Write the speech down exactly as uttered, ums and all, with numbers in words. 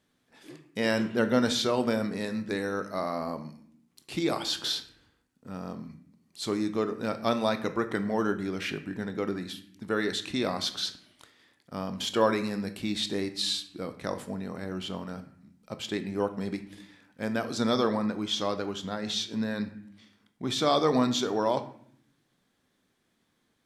And they're going to sell them in their um, kiosks. Um, so you go to, uh, unlike a brick and mortar dealership, you're going to go to these various kiosks, um, starting in the key states, uh, California, Arizona, upstate New York maybe. And that was another one that we saw that was nice. And then we saw other ones that were all